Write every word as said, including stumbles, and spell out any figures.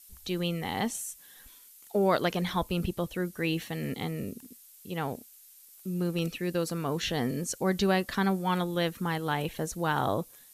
doing this, or like in helping people through grief and, and, you know, moving through those emotions? Or do I kind of want to live my life as well